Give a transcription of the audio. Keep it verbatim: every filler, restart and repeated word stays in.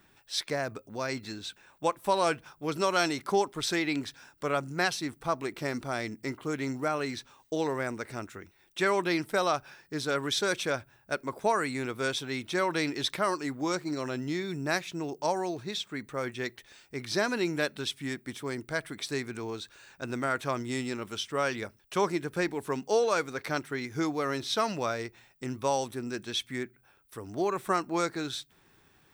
scab wages. What followed was not only court proceedings, but a massive public campaign, including rallies all around the country. Geraldine Feller is a researcher at Macquarie University. Geraldine is currently working on a new national oral history project examining that dispute between Patrick Stevedores and the Maritime Union of Australia, talking to people from all over the country who were in some way involved in the dispute, from waterfront workers